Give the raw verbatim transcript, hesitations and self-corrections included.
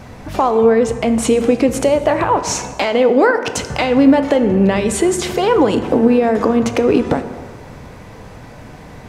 followers and see if we could stay at their house. And it worked, and we met the nicest family. We are going to go eat breakfast.